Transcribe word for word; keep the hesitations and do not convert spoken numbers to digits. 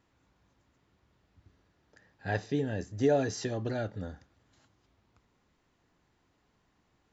афина сделай все обратно